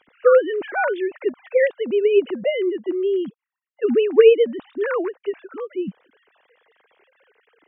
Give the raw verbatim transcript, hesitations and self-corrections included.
Frozen trousers could scarcely be made to bend at the knee, and we waded the snow with difficulty.